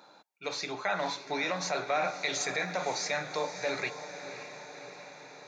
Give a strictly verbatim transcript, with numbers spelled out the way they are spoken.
Los cirujanos pudieron salvar el setenta por ciento del riñón.